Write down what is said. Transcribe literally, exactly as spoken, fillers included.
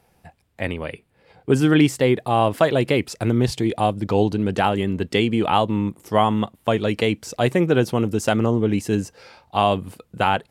Anyway, it was the release date of Fight Like Apes and the Mystery of the Golden Medallion, the debut album from Fight Like Apes. I think that it's one of the seminal releases of that